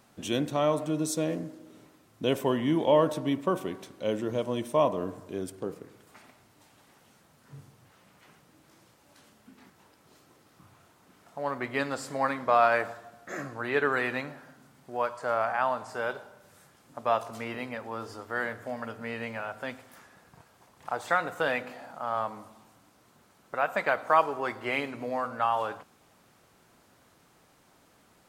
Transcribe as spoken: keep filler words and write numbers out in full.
Gentiles do the same. Therefore, you are to be perfect as your heavenly Father is perfect. I want to begin this morning by reiterating what uh, Alan said about the meeting. It was a very informative meeting, and I think, I was trying to think, um, but I think I probably gained more knowledge